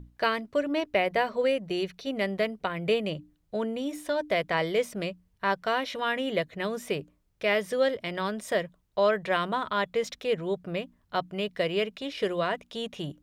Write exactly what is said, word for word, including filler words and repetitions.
कानपुर में पैदा हुए देवकीनंदन पांडे ने, उन्नीस सौ तैताल्लिस में, आकाशवाणी लखनऊ से, कैज़ुअल एनॉन्सर और ड्रामा आर्टिस्ट के रूप में, अपने करियर की शुरुआत की थी.